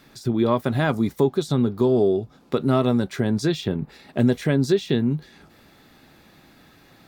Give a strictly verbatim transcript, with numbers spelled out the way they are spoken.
that we often have. We focus on the goal, but not on the transition. And the transition